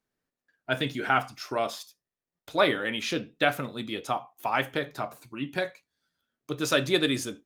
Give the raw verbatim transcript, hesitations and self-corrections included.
I think you have to trust player, and he should definitely be a top five pick, top three pick. But this idea that he's a